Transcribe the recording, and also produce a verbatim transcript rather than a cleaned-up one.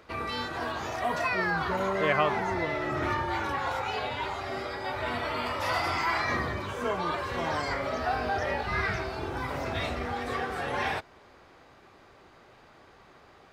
Yeah, hold this. So much fun.